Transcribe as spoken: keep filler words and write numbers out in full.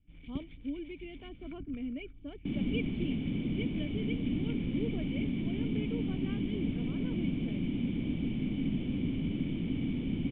हम फूल विक्रेता सबक मेहनत सँ चकित छी जे प्रतिदिन भोर दू बजे कोयम्बेडु बाजार लेल रवाना होइत छै।